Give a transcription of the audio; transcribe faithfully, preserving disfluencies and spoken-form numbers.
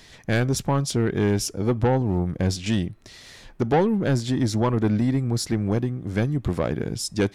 And the sponsor is The Ballroom S G. The Ballroom S G is one of the leading Muslim wedding venue providers. Their